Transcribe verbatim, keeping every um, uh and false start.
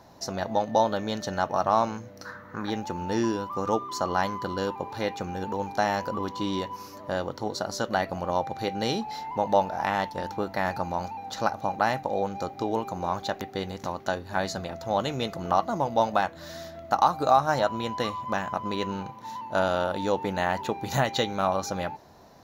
สมัยบองบองในเมียนจะนับอารมณ์เมียนจุ่มนื้อกรุบสลายตะเลประเภทจุ่มนื้อโดนตาก็โดยจีวัตถุสะสดได้กับมรอประเภทนี้บองบองอาจะทั่วกากับมองฉลาดพองได้ปะโอนตัวตัวกับมองจับไปเป็นในต่อเตยให้สมัยทอนี่เมียนกับน็อตนะบองบองแบบแต่อ๋อคืออ๋อให้อัดเมียนเตะแบบอัดเมียนโยปีนาจุกปีนาเจงมาสมัย